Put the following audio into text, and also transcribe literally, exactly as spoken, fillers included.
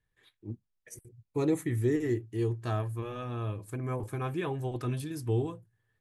Quando eu fui ver, eu tava. Foi no meu, foi no avião, voltando de Lisboa.